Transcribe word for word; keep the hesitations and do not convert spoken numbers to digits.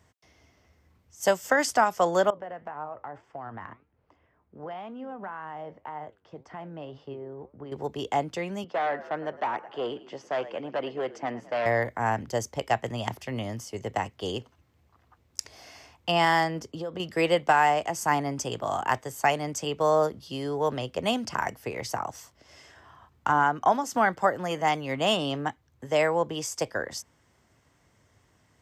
So first off, a little bit about our format. When you arrive at Kid Time Mayhew, we will be entering the yard from the back gate, just like anybody who attends there um, does pick up in the afternoons through the back gate. And you'll be greeted by a sign-in table. At the sign-in table, you will make a name tag for yourself. Um, almost more importantly than your name, there will be stickers.